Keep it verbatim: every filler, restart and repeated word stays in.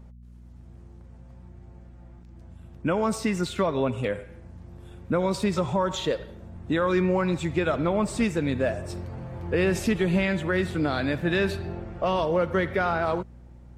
No one sees the struggle in here. No one sees the hardship, the early mornings you get up. No one sees any of that. They just see if your hands raised or not. And if it is, oh, what a great guy.